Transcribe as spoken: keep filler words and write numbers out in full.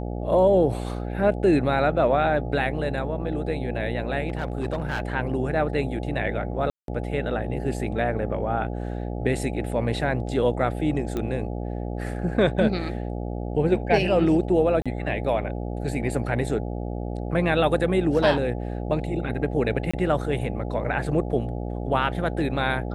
โอ้ถ้าตื่นมาแล้วแบบว่าแบงค์เลยนะว่าไม่รู้ตัวเองอยู่ไหนอย่างแรกที่ทำคือต้องหาทางรู้ให้ได้ว่าตัวเองอยู่ที่ไหนก่อนว่าประเทศอะไรนี่คือสิ่งแรกเลยแบบว่า basic information geography หนึ่งศูนย์หนึ่ง อือหือ ผมรู้สึกจการริงที่เรารู้ตัวว่าเราอยู่ที่ไหนก่อนอ่ะคือสิ่งที่สำคัญที่สุดไม่งั้นเราก็จะไม่รู้อะไรค่ะเลยบางทีเราอาจจะไปโผล่ในประเทศที่เราเคยเห็นมาก่อนก็ได้อ่ะสมมติผมวาร์ปใช่ป่ะตื่นมา